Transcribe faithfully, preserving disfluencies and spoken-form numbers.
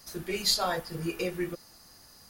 It's the B-side to the Everybody